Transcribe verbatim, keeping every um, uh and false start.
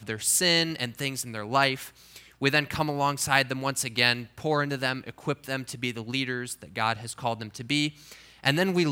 their sin and things in their life. We then come alongside them once again, pour into them, equip them to be the leaders that God has called them to be. And then we